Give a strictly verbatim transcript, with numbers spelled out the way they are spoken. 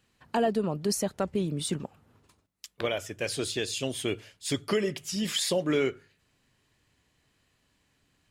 à la demande de certains pays musulmans. Voilà, cette association, ce, ce collectif semble